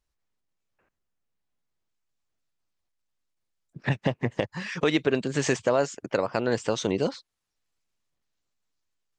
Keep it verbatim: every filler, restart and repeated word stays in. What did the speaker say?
Oye, pero entonces estabas trabajando en Estados Unidos.